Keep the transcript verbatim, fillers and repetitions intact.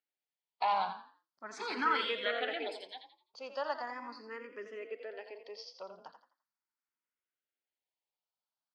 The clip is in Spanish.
Ah, porque sí, no, y la carga emocional. Sí, toda la carga emocional y pensaría que toda la gente es tonta.